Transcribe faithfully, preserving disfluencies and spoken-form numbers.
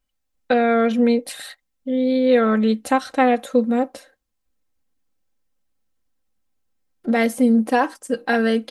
Euh, je mettrais euh, les tartes à la tomate. Bah, c'est une tarte avec